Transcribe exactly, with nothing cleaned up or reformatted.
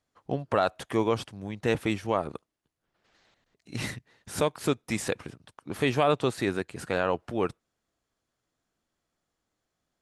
Um prato que eu gosto muito é a feijoada. E- Só que se eu te disser, por exemplo, feijoada estou acesa aqui, se calhar ao Porto.